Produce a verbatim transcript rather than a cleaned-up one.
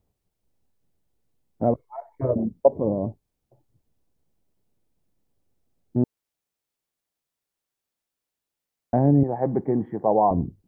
انا بحب من فتره. يعني بحب كنشي طبعا.